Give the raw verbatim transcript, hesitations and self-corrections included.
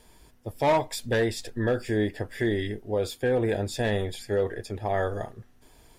The Fox-based Mercury Capri was fairly unchanged throughout its entire run.